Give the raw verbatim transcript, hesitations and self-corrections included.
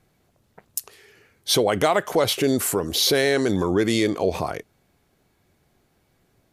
So I got a question from Sam in Meridian, Ohio.